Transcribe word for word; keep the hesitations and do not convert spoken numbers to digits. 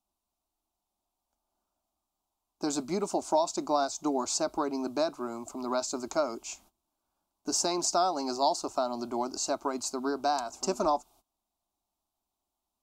There's a beautiful frosted glass door separating the bedroom from the rest of the coach. The same styling is also found on the door that separates the rear bath. Tiffin offers